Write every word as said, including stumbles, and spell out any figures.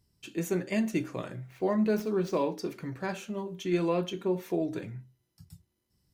is an anticline formed as a result of compressional geological folding.